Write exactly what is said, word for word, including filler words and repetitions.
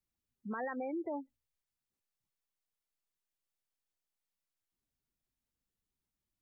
malamente.